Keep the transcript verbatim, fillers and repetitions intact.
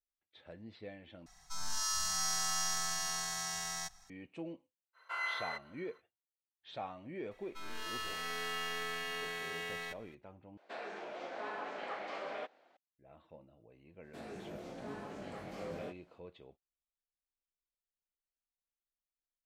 陈先生与中赏月，赏月桂五种，就是在小雨当中。然后呢，我一个人喝一口酒。